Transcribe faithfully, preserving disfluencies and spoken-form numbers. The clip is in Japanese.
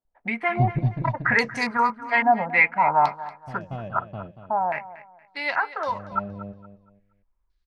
ビタミンくれっていう状態なので、体。そはいはいはい。はい。で、あと、